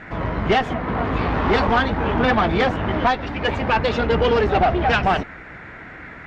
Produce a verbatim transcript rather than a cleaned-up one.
Yes? Yes, money? Play money, yes? Hai câștigă țipă, attention, the ball, where is the ball? Yeah, money.